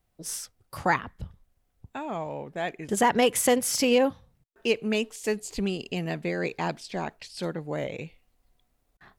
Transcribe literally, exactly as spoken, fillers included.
crap. Oh, that is... Does that make sense to you? It makes sense to me in a very abstract sort of way.